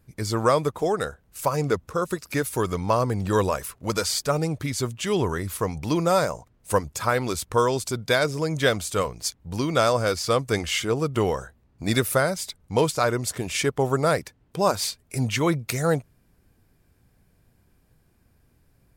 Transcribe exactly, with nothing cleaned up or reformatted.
is around the corner. Find the perfect gift for the mom in your life with a stunning piece of jewelry from Blue Nile. From timeless pearls to dazzling gemstones, Blue Nile has something she'll adore. Need it fast? Most items can ship overnight. Plus, enjoy guaranteed